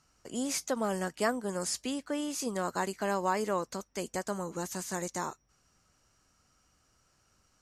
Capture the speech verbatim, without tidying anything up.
イーストマンらギャングのスピークイージーの上がりから賄賂を取っていたとも噂された。